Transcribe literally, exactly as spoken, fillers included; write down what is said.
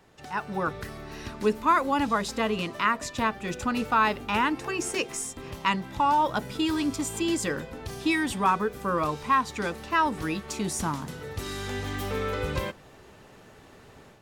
at work, with part one of our study in Acts chapters twenty-five and twenty-six, and Paul appealing to Caesar. Here's Robert Furrow, pastor of Calvary, Tucson.